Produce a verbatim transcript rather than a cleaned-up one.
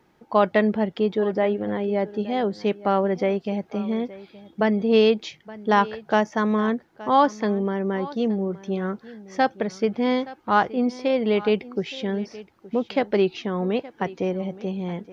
Cotton भर के जो रजाई बनाई जाती है उसे पाव रजाई कहते हैं। बंधेज, लाख का सामान और संगमरमर की मूर्तियाँ सब प्रसिद्ध हैं और इनसे रिलेटेड क्वेश्चंस मुख्य परीक्षाओं में आते रहते हैं।